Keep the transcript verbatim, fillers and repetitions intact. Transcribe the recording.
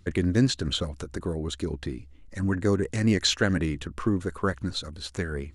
had convinced himself that the girl was guilty and would go to any extremity to prove the correctness of his theory.